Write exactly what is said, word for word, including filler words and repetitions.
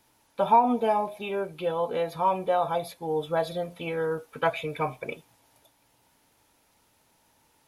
The Holmdel Theatre Guild is Holmdel High School's resident theatre production company.